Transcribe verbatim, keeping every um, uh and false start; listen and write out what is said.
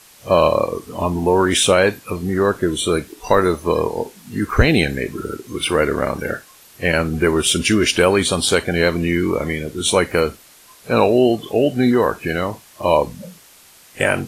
uh, on the Lower East Side of New York. It was like part of a Ukrainian neighborhood. It was right around there. And there were some Jewish delis on Second Avenue. I mean, it was like a an old, old New York, you know. Um, and